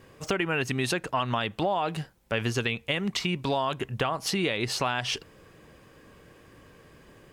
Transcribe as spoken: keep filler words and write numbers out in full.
thirty minutes of music on my blog by visiting mtblog.ca slash